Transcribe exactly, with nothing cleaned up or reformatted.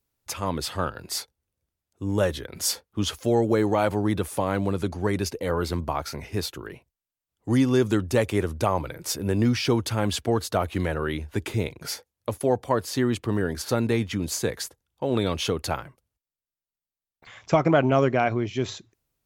Thomas Hearns. Legends, whose four-way rivalry defined one of the greatest eras in boxing history. Relive their decade of dominance in the new Showtime sports documentary, The Kings, a four-part series premiering Sunday, June sixth, only on Showtime. Talking about another guy who is just